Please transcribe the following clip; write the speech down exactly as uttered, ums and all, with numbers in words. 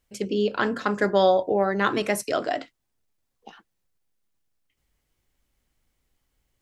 to be uncomfortable or not make us feel good.